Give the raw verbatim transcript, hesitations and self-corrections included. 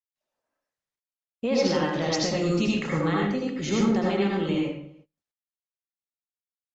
És l'altre estereotip romàntic juntament amb l'E.